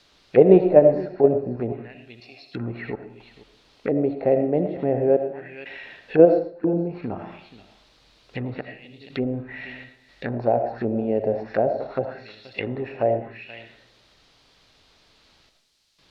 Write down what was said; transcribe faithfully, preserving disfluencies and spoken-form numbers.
Wenn ich ganz unten bin, dann ziehst du mich hoch. Wenn mich kein Mensch mehr hört, hörst du mich noch. Wenn ich einig bin, dann sagst du mir, dass das, was das Ende scheint,